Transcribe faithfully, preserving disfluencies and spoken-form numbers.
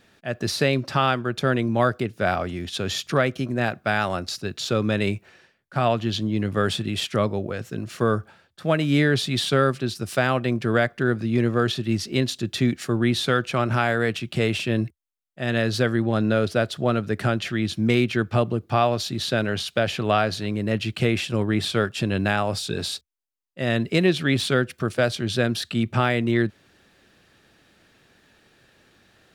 at the same time returning market value. So striking that balance that so many colleges and universities struggle with. And for twenty years, he served as the founding director of the university's Institute for Research on Higher Education. And as everyone knows, that's one of the country's major public policy centers specializing in educational research and analysis. And in his research, Professor Zemsky pioneered